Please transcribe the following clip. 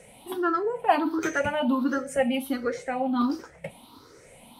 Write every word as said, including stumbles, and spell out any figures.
Ainda não compraram porque eu tava na dúvida, não sabia se ia gostar ou não.